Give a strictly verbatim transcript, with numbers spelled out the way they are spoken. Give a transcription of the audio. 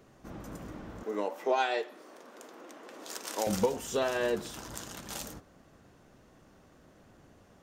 We're going to apply it on both sides.